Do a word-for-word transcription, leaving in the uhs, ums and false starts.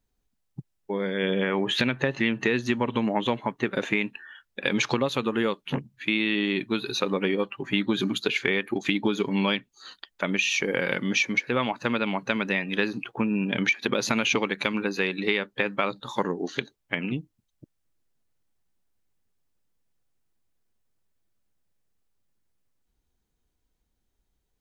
و- والسنة بتاعت الامتياز دي برضو معظمها بتبقى فين؟ آه، مش كلها صيدليات، في جزء صيدليات وفي جزء مستشفيات وفي جزء اونلاين. فمش آه، مش مش هتبقى معتمدة معتمدة يعني، لازم تكون، مش هتبقى سنة شغل كاملة زي اللي هي بتاعت بعد التخرج وكده، فاهمني؟